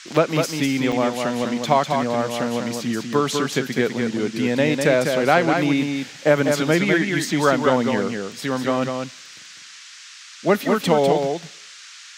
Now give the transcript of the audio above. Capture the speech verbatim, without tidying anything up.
let me let see Neil Armstrong, let me talk to Neil Armstrong, let me see your birth certificate, let me do a D N A test, right? I would need evidence. So maybe you see where I'm going here. See where I'm going? What if you were told